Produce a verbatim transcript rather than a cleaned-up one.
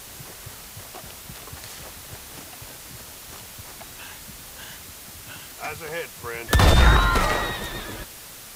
Eyes ahead, friend.